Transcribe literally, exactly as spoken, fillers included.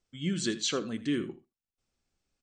use it certainly do.